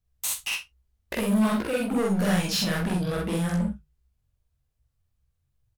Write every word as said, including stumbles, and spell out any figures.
Pii mot pe idwog gang i ceng abic ma bino.